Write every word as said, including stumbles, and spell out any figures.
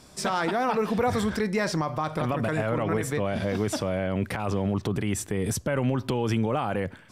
Sai, no, l'ho recuperato su tre D S, ma vattene. Vabbè, però questo è, questo è un caso molto triste, spero molto singolare